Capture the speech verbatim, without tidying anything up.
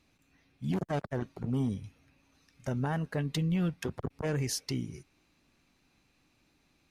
"You have helped me." The man continued to prepare his tea.